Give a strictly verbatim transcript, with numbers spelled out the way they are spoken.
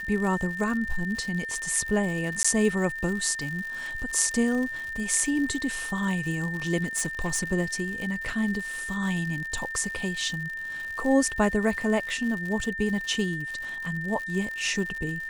be rather rampant in its display and savour of boasting, but still they seem to defy the old limits of possibility in a kind of fine intoxication, caused by the recollection of what had been achieved and what yet should be.